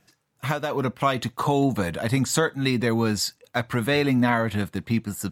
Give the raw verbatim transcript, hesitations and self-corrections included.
how that would apply to COVID. I think certainly there was a prevailing narrative that people